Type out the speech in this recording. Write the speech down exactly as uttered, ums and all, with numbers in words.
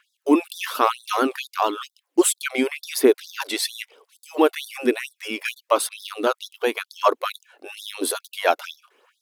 ان کی خاندان کا تعلق اس کمیونٹی سے تھا جسے حکومت ہند نے دی گئی پسماندہ طبقے کے طور پر نامزد کیا تھا۔